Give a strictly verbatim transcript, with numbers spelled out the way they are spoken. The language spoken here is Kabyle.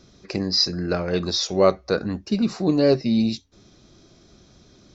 Akken selleɣ i leṣwat n tilifunat i yeččuren.